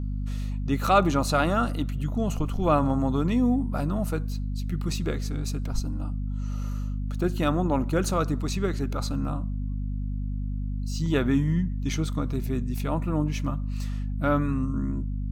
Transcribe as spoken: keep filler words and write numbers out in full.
des crabes et j'en sais rien, et puis du coup on se retrouve à un moment donné où, bah non en fait, c'est plus possible avec ce, cette personne-là. Peut-être qu'il y a un monde dans lequel ça aurait été possible avec cette personne-là, s'il y avait eu des choses qui ont été faites différentes le long du chemin. Euh,